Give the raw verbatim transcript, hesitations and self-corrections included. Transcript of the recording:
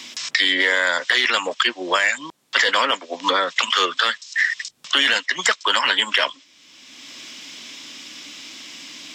Thì đây là một cái vụ án có thể nói là một vụ thông thường thôi. Tuy là tính chất của nó là nghiêm trọng,